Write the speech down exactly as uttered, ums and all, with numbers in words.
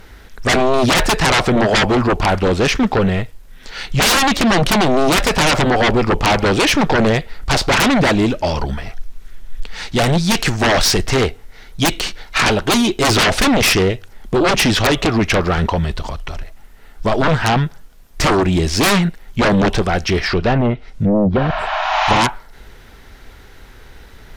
و نیت طرف مقابل رو پردازش میکنه، یا اینی که ممکنه نیت طرف مقابل رو پردازش میکنه پس به همین دلیل آرومه. یعنی یک واسطه، یک حلقه اضافه میشه به اون چیزهایی که ریچارد رنکام اعتقاد داره و اون هم تئوری ذهن یا متوجه شدن نیت و